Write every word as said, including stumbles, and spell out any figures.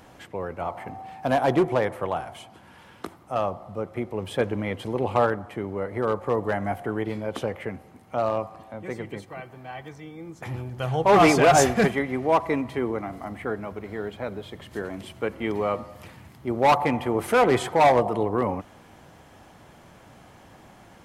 explore adoption. And I, I do play it for laughs. Uh, but people have said to me it's a little hard to uh, hear our program after reading that section. Uh, I yes, think you describe the magazines and the whole oh, process. Because well, you, you walk into, and I'm, I'm sure nobody here has had this experience, but you, uh, you walk into a fairly squalid little room.